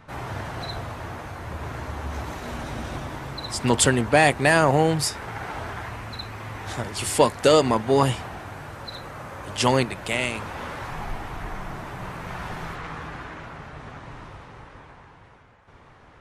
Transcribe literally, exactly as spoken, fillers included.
There's no turning back now, Holmes. You fucked up, my boy. You joined the gang.